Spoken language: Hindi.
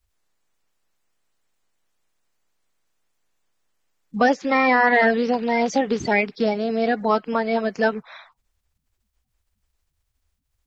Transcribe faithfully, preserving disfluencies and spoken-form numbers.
बस मैं यार अभी तक मैंने ऐसा डिसाइड किया नहीं, मेरा बहुत मन है मतलब।